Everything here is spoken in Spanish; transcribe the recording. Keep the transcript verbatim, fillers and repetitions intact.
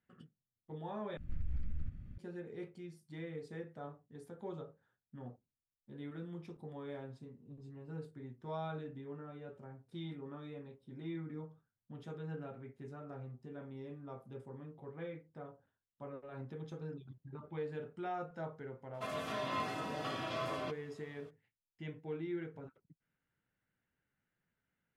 Como, ah, bueno, hay que hacer X, Y, Z, esta cosa. No, el libro es mucho como de ense- enseñanzas espirituales, vive una vida tranquila, una vida en equilibrio. Muchas veces la riqueza la gente la mide en la- de forma incorrecta. Para la gente muchas veces la riqueza puede ser plata, pero para otras personas la riqueza puede ser tiempo libre, pasar